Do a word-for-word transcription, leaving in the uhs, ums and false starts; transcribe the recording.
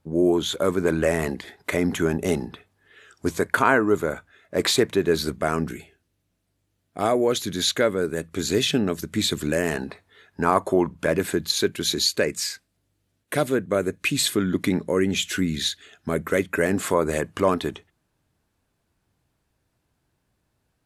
wars over the land came to an end, with the Kai River accepted as the boundary. I was to discover that possession of the piece of land, now called Badderford Citrus Estates, covered by the peaceful-looking orange trees my great-grandfather had planted,